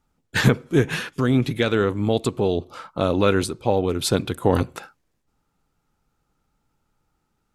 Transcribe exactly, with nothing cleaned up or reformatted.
bringing together of multiple uh, letters that Paul would have sent to Corinth.